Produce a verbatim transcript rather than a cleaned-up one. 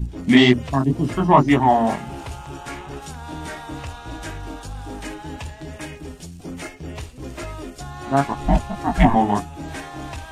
Les particles se choisiront. D'accord.